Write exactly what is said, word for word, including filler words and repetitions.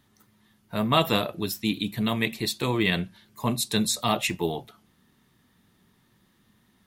Her mother was the economic historian Constance Archibald.